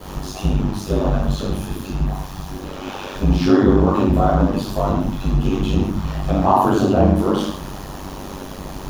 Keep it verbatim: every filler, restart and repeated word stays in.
Is team still on episode fifteen. Ensure your work environment is fun, engaging, and offers a diverse